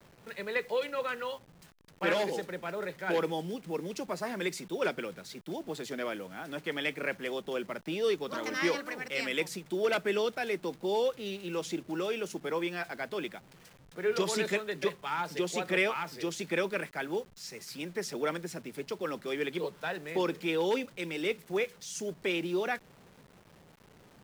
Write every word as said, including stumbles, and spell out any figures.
Emelec hoy no ganó para Pero, que se preparó Rescalvo. Por, mu por muchos pasajes Emelec sí tuvo la pelota, sí tuvo posesión de balón. ¿eh? No es que Emelec replegó todo el partido y contragolpeó. Emelec sí tuvo la pelota, le tocó y, y lo circuló y lo superó bien a, a Católica. Pero yo sí, son de tres pases, yo, sí creo, yo sí creo que Rescalvo se siente seguramente satisfecho con lo que hoy vio el equipo. Totalmente. Porque hoy Emelec fue superior a